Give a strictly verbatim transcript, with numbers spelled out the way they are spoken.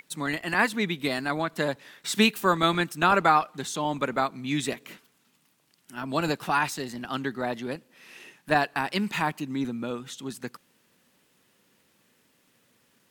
this morning. And as we begin, I want to speak for a moment, not about the psalm, but about music. Um, one of the classes in undergraduate that uh, impacted me the most was the